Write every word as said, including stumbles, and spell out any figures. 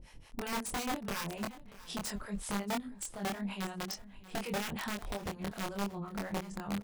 When on saying goodbye, he took her thin, slender hand. He could not help holding it a little longer in his own.